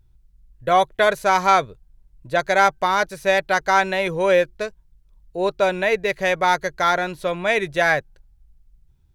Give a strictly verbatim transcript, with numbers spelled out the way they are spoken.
Doctor साहब, जकरा पाँच सए टका नहि होयत, ओ तऽ नहि देखयबाक कारणसँ मरि जायत।